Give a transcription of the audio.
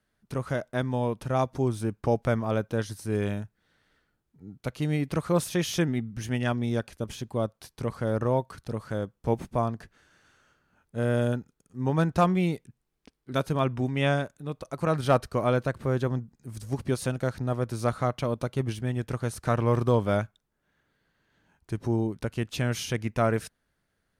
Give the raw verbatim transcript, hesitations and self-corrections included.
trochę emo trapu z popem, ale też z takimi trochę ostrzejszymi brzmieniami, jak na przykład trochę rock, trochę pop-punk. Momentami na tym albumie, no to akurat rzadko, ale tak powiedziałbym, w dwóch piosenkach nawet zahacza o takie brzmienie trochę scarlordowe, typu takie cięższe gitary.